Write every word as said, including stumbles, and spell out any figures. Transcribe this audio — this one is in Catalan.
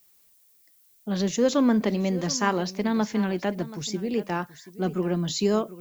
Les ajudes al manteniment de sales tenen la finalitat de possibilitar la programació